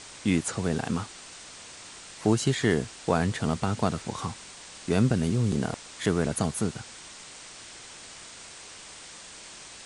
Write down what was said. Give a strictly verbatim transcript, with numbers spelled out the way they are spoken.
预测未来吗？伏羲氏完成了八卦的符号，原本的用意呢是为了造字的。